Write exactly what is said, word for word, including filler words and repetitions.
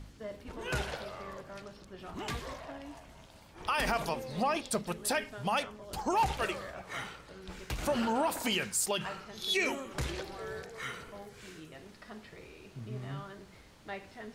that people can take here regardless of the genre that they play. I have a right to protect my property from ruffians like you! More folky and country, you know, and Mike tends